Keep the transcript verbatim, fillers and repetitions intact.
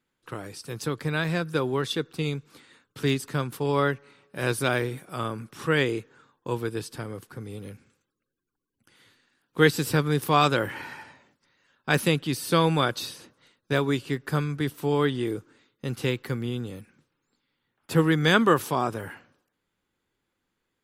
Christ. And so can I have the worship team please come forward as I um, pray over this time of communion. Gracious Heavenly Father, I thank you so much that we could come before you and take communion. To remember, Father,